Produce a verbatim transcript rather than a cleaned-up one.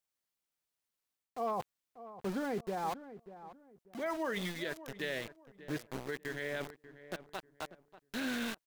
Oh, was there any doubt? Where were you yesterday, Mister Richard Ham?